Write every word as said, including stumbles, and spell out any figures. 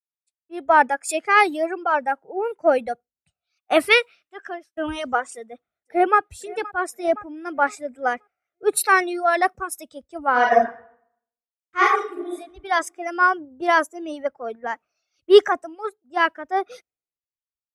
Bir bardak şeker, yarım bardak un koydu. Efe de karıştırmaya başladı. Krema pişince pasta yapımına başladılar. Üç tane yuvarlak pasta keki vardı. Her kekin üzerine biraz krema, biraz da meyve koydular. Bir katı muz, diğer katı